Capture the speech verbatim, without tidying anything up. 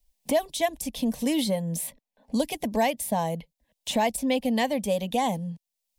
Don't jump to conclusions. Look at the bright side. Try to make another date again.